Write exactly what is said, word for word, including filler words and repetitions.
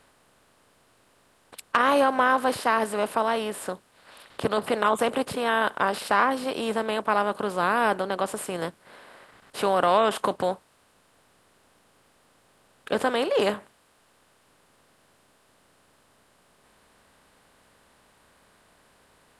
Ai, eu amava Charge, eu ia falar isso. Que no final sempre tinha a charge e também a palavra cruzada, um negócio assim, né? Tinha um horóscopo. Eu também lia.